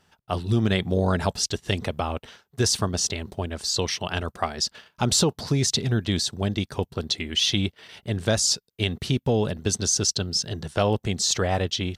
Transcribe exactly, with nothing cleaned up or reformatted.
illuminate more and help us to think about this from a standpoint of social enterprise. I'm so pleased to introduce Wendy Copeland to you. She invests in people and business systems and developing strategy